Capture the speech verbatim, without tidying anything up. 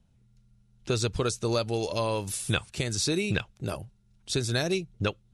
Does it put us at the level of no. Kansas City? No. No. Cincinnati? Nope.